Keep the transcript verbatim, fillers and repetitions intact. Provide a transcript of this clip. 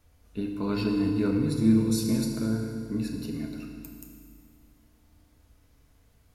И положение дел не сдвинулось с места ни сантиметр.